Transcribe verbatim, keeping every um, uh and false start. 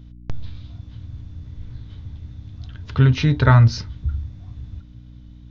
включи транс